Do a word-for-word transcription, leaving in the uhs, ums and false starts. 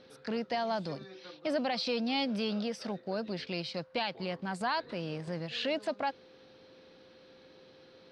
Скрытая ладонь. Из обращения деньги с рукой вышли еще пять лет назад, и завершится процесс